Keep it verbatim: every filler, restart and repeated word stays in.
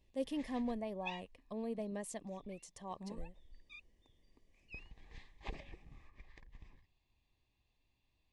They can come when they like, only they mustn't want me to talk to them.